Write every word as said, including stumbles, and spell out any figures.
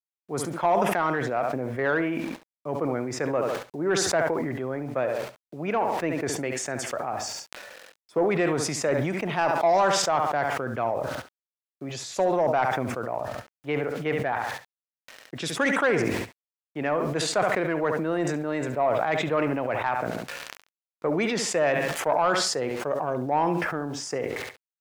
was we called the founders up in a very open way. We said, look, we respect what you're doing, but we don't think this makes sense for us. So what we did was he said, you can have all our stock back for a dollar. We just sold it all back to him for a dollar. Gave it, gave it back, which is pretty crazy. You know, this stuff could have been worth millions and millions of dollars. I actually don't even know what happened. But we just said, for our sake, for our long-term sake,